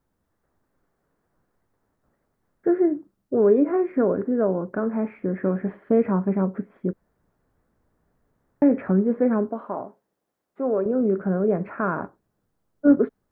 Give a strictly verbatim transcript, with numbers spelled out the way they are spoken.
就是我一开始我记得我刚开始的时候是非常非常不习，但是成绩非常不好，就我英语可能有点差，就是